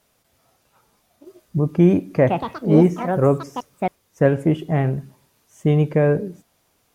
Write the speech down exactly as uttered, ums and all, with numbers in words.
Bukky Cat is Rock's selfish and cynical